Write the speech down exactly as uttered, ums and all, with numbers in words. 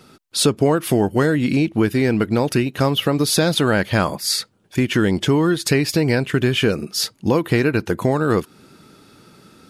Support for Where You Eat with Ian McNulty comes from the Sazerac House, featuring tours, tasting, and traditions, located at the corner of